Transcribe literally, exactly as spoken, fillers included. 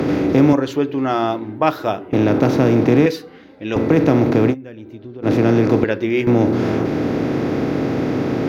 Hemos resuelto una baja en la tasa de interés en los préstamos que brinda el Instituto Nacional del Cooperativismo